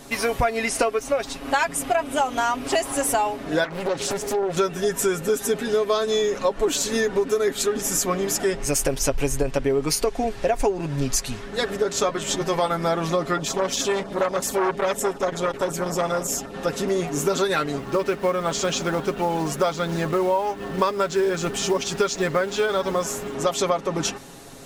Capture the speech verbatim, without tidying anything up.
Widzę u pani listę obecności. Tak, sprawdzona. Wszyscy są. Jak widać, wszyscy urzędnicy zdyscyplinowani opuścili budynek przy ulicy Słonimskiej. Zastępca prezydenta Białegostoku Rafał Rudnicki. Jak widać, trzeba być przygotowanym na różne okoliczności w ramach swojej pracy, także te związane z takimi zdarzeniami. Do tej pory na szczęście tego typu zdarzeń nie było. Mam nadzieję, że w przyszłości też nie będzie, natomiast zawsze warto być